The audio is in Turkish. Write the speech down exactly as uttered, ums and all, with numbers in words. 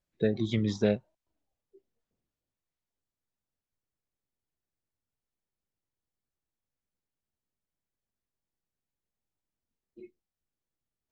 de ligimizde.